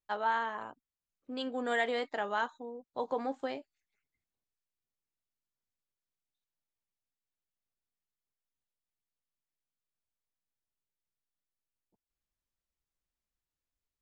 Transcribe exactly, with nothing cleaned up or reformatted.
¿Daba ningún horario de trabajo o cómo fue?